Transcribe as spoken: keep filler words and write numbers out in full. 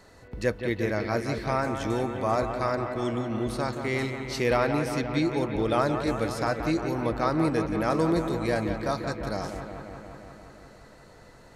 जबकि डेरा गाजी खान, जोग, बार खान, कोलू, मूसा खेल, शेरानी, सिब्बी और बोलान के बरसाती और मकामी नदी नालों में तुगयानी का खतरा।